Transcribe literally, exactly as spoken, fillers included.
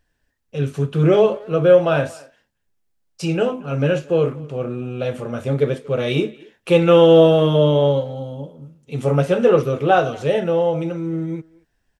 El futuro lo veo más chino, al menos por, por la información que ves por ahí, que no... Información de los dos lados, ¿eh? No, a mí no-